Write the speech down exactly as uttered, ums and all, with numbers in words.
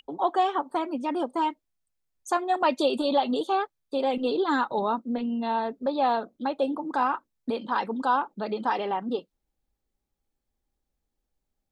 cũng ok, học thêm thì cho đi học thêm. Xong nhưng mà chị thì lại nghĩ khác. Chị lại nghĩ là ủa mình uh, bây giờ máy tính cũng có, điện thoại cũng có, và điện thoại để làm gì?